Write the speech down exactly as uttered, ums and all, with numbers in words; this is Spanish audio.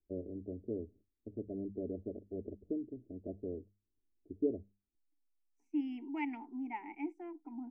Eh, entonces, eso también podría ser otro ejemplo en caso quisieras. Sí, bueno, mira, eso como